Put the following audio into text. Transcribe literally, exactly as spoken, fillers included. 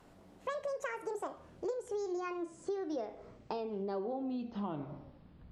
Franklin Charles Gimson, Lim Swee Lian Sylvia, and Naomi Tan.